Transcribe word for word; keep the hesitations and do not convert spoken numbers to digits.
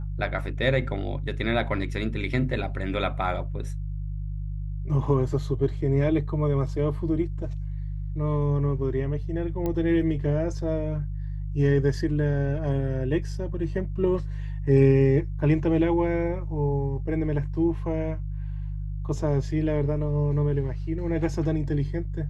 la cafetera y como ya tiene la conexión inteligente, la prendo, la apaga, pues. Ojo, eso es súper genial, es como demasiado futurista. No, no podría imaginar cómo tener en mi casa y eh, decirle a a Alexa, por ejemplo, eh, caliéntame el agua o préndeme la estufa, cosas así, la verdad no, no me lo imagino, una casa tan inteligente.